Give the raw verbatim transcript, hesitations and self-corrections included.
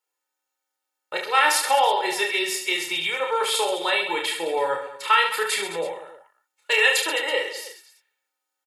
Like last call is is is the universal language for time for two more. Like that's what it is.